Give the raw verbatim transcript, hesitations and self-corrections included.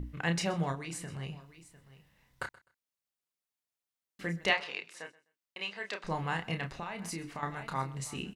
until more recently. For decades since getting her diploma in applied zoo pharmacognosy,